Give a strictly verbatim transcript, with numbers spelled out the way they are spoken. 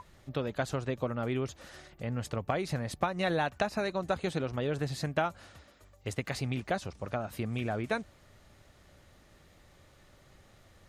de casos de coronavirus en nuestro país, en España. La tasa de contagios en los mayores de sesenta es de casi mil casos por cada cien mil habitantes.